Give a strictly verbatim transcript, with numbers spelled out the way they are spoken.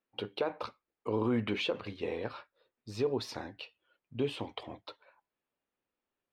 quatre rue de Chabrière, zéro cinq, deux cent trente